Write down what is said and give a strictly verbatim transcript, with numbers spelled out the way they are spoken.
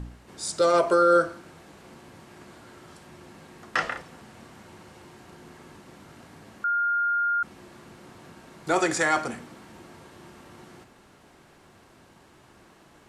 stopper, nothing's happening.